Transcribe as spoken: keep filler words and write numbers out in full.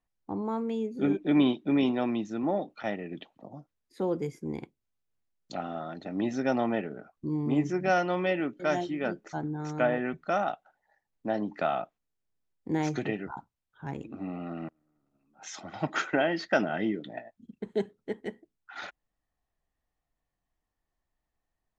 雨水。う海、海の水も変えれるってこと？そうですね。ああ、じゃあ水が飲める。うん、水が飲めるか、火が使えるか、何か作れる。はい。うん。そのくらいしかないよね。